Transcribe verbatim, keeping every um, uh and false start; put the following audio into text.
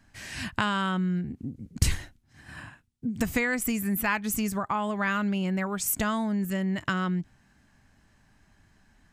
Um, the Pharisees and Sadducees were all around me, and there were stones, and um,